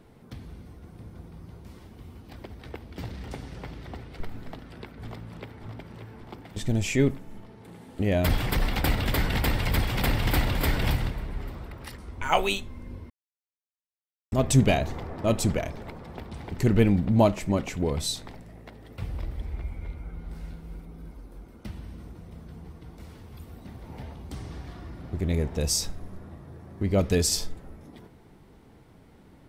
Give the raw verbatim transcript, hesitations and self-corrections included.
He's gonna shoot. Yeah. Owie! Not too bad. Not too bad. It could have been much, much worse. We're gonna get this. We got this.